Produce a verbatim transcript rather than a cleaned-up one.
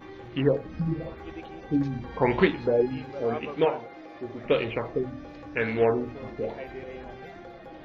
It had concrete barriers and ignored the digital instructions and warning support.